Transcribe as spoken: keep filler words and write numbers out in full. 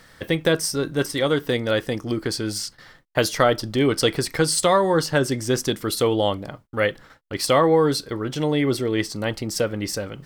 I think that's the, that's the other thing that I think Lucas is, has tried to do. It's like, because because Star Wars has existed for so long now, right? Like Star Wars originally was released in nineteen seventy-seven.